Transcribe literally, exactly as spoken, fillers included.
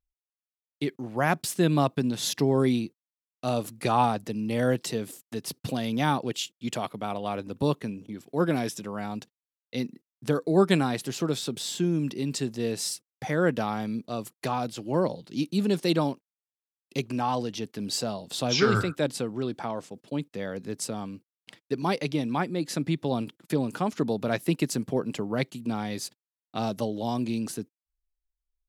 it wraps them up in the story of God, the narrative that's playing out, which you talk about a lot in the book and you've organized it around. And they're organized, they're sort of subsumed into this paradigm of God's world, e- even if they don't acknowledge it themselves. So I sure. really think that's a really powerful point there. That's um that might again might make some people un- feel uncomfortable, but I think it's important to recognize uh, the longings that